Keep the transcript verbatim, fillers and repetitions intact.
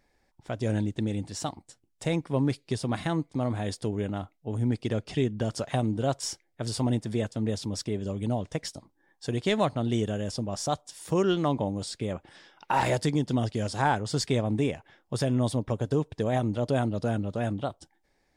för att göra den lite mer intressant. Tänk vad mycket som har hänt med de här historierna och hur mycket det har kryddats och ändrats eftersom man inte vet vem det är som har skrivit originaltexten. Så det kan ju vara någon lirare som bara satt full någon gång och skrev ah, jag tycker inte man ska göra så här, och så skrev han det. Och sen är det någon som har plockat upp det och ändrat och ändrat och ändrat och ändrat.